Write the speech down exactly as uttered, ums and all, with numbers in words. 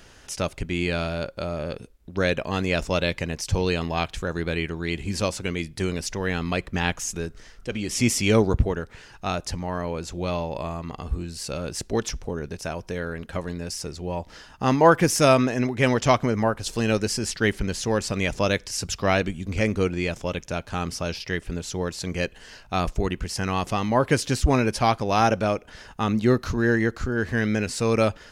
Stuff could be uh, uh, read on The Athletic, and it's totally unlocked for everybody to read. He's also going to be doing a story on Mike Max, the W C C O reporter, uh, tomorrow as well, um, who's a sports reporter that's out there and covering this as well. Um, Marcus, um, and again, we're talking with Marcus Foligno. This is Straight from the Source on The Athletic. To subscribe, you can go to theathletic.com slash straight from the source and get uh, forty percent off. Um, Marcus, just wanted to talk a lot about um, your career, your career here in Minnesota.